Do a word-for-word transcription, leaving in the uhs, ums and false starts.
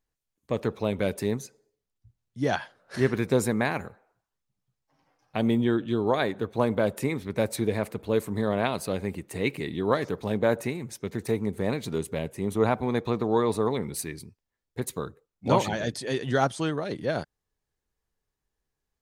But they're playing bad teams? Yeah. Yeah, but it doesn't matter. I mean, you're you're right. They're playing bad teams, but that's who they have to play from here on out. So I think you take it. You're right. They're playing bad teams, but they're taking advantage of those bad teams. What happened when they played the Royals earlier in the season? Pittsburgh. No, I, I, you're absolutely right. Yeah.